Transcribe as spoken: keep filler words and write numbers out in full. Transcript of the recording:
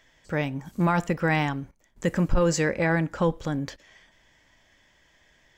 Martha Graham, the composer Aaron Copland,